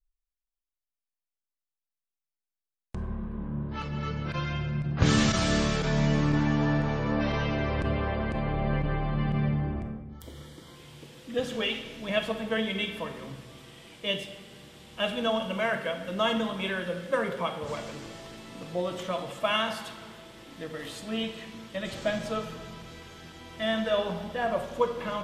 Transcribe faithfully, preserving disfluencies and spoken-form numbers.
This week, we have something very unique for you. It's, as we know in America, the nine millimeter is a very popular weapon. The bullets travel fast, they're very sleek, inexpensive, and they'll they have a foot-pound